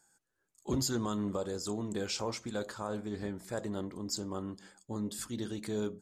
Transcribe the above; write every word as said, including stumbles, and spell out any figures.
Unzelmann war der Sohn der Schauspieler Karl Wilhelm Ferdinand Unzelmann und Friederike